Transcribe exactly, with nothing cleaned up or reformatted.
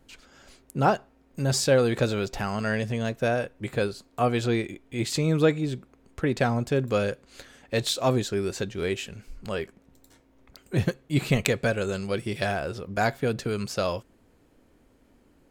Not necessarily because of his talent or anything like that, because obviously he seems like he's pretty talented, but it's obviously the situation. Like, you can't get better than what he has. Backfield to himself.